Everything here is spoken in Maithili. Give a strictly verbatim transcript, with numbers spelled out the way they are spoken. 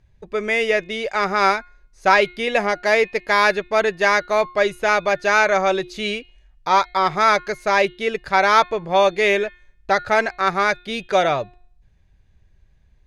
रूपमे यदि अहाँ साइकिल हँकैत काजपर जा कऽ पैसा बचा रहल छी आ अहाँक साइकिल खराप भऽ गेल तखन अहाँ की करब?